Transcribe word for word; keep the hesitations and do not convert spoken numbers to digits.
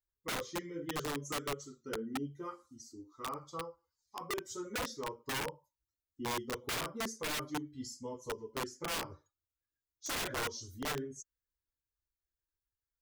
Prosimy wierzącego czytelnika i słuchacza, aby przemyślał to i dokładnie sprawdził Pismo co do tej sprawy. Czegoż więc